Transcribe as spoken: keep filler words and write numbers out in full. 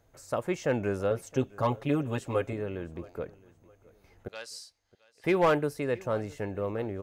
sufficient results to conclude which material will be good. Because if you want to see the transition domain, you